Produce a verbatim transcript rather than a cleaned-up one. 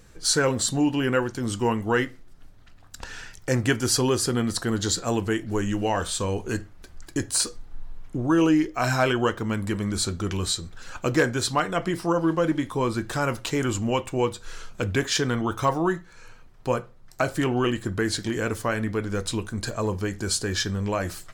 sailing smoothly and everything's going great. And give this a listen, and it's going to just elevate where you are. So it it's really, I highly recommend giving this a good listen. Again, this might not be for everybody because it kind of caters more towards addiction and recovery, but I feel really could basically edify anybody that's looking to elevate their station in life.